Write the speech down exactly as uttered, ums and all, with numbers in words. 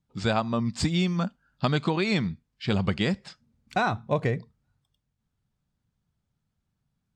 והממציאים המקוריים של הבגט. אה, אוקיי.